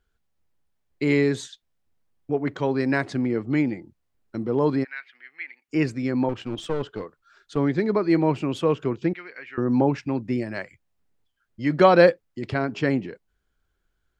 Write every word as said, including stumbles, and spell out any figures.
is what we call the anatomy of meaning. And below the anatomy of meaning is the emotional source code. So when you think about the emotional source code, think of it as your emotional D N A. You got it. You can't change it.